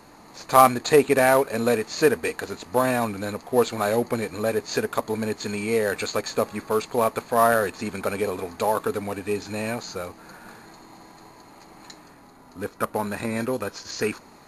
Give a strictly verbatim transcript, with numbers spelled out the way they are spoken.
It's time to take it out and let it sit a bit because it's browned, and then of course when I open it and let it sit a couple of minutes in the air, just like stuff you first pull out the fryer, it's even going to get a little darker than what it is now. So lift up on the handle, that's the safe